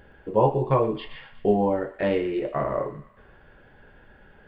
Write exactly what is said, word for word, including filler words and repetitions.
vocal coach or a um,